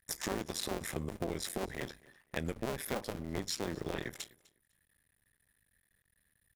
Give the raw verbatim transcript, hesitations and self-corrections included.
drew the sword from the boy's forehead, and the boy felt immensely relieved.